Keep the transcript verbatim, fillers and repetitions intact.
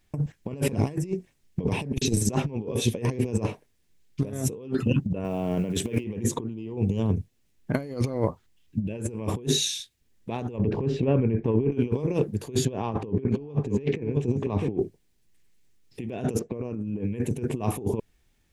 وانا في العادي ما بحبش الزحمه، ما بقفش في اي حاجه فيها زحمه. آه. بس قلت لا، ده انا مش باجي باريس كل يوم يعني، ايوه طبعا. لازم اخش. بعد ما بتخش بقى من الطوابير اللي بره، بتخش بقى على الطوابير جوه، بتذاكر ان انت تطلع فوق. في بقى تذكره ان انت تطلع فوق